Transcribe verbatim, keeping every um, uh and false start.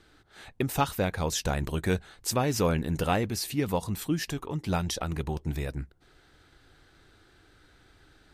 Im Fachwerkhaus Steinbrücke zwei sollen in drei bis vier Wochen Frühstück und Lunch angeboten werden.